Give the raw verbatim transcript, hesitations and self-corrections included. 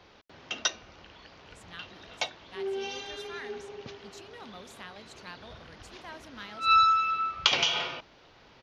It's not Lucas. That's Eight Acres Farms. Did you know most salads travel over two thousand miles?